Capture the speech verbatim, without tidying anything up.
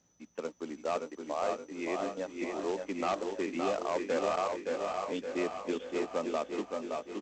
de tranquilidade, de paz, e ele me afirmou que nada seria alterado em ter seus candidatos